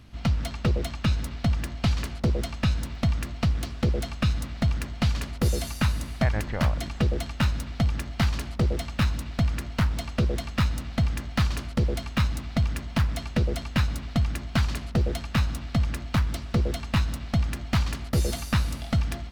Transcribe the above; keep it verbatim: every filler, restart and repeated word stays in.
Energize.